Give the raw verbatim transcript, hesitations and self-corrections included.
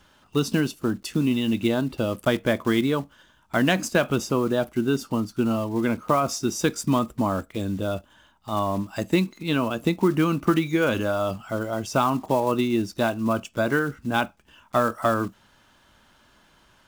Listeners, for tuning in again to Fight Back Radio. Our next episode after this one's gonna we're gonna cross the six month mark, and uh, um, I think you know I think we're doing pretty good. Uh, our our sound quality has gotten much better. Not our our